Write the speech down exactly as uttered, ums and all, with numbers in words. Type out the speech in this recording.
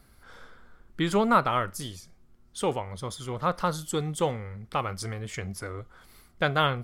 比如说纳达尔自己受访的时候是说他他是尊重大阪直美的选择，但当然